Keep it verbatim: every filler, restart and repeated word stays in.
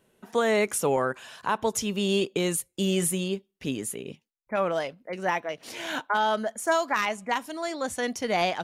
Netflix or Apple T V is easy peasy. Totally. Exactly. Um, so guys, definitely listen today. A